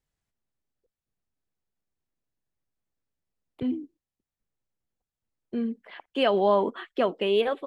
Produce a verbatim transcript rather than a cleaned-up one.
Ừ. Ừ. kiểu ờ, kiểu cái